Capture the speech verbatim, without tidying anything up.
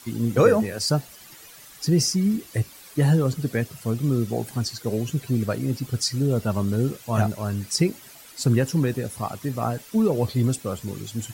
Jo, jo. Der. Så, så vil jeg sige, at jeg havde også en debat på folkemødet, hvor Franciska Rosenkilde var en af de partiledere, der var med, og, ja. en, og en ting, som jeg tog med derfra, det var, at ud over klimaspørgsmålet, som